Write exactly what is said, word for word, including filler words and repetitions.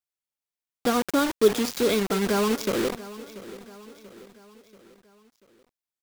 Dalton, Fujitsu and Bengawan Solo.